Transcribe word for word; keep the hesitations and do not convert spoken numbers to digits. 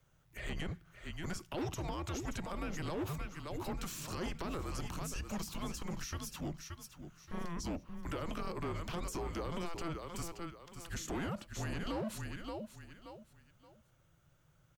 hängen und ist automatisch mit dem anderen gelaufen und konnte frei ballern. Also im Prinzip wurdest du dann zu einem Geschützturm. So, und der andere, oder ein Panzer, und der andere hat halt das, das gesteuert, wohin lauf, wohin lauf, wohin lauf.